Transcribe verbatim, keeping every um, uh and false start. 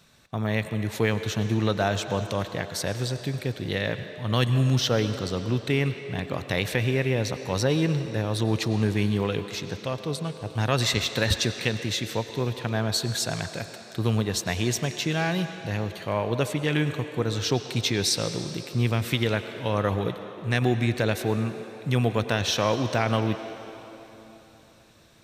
amelyek mondjuk folyamatosan gyulladásban tartják a szervezetünket. Ugye a nagy mumusaink az a glutén, meg a tejfehérje, ez a kazein, de az olcsó növényi olajok is ide tartoznak. Hát már az is egy stresszcsökkentési faktor, hogyha nem eszünk szemetet. Tudom, hogy ezt nehéz megcsinálni, de hogyha odafigyelünk, akkor ez a sok kicsi összeadódik. Nyilván figyelek arra, hogy ne mobiltelefon nyomogatása után aludj,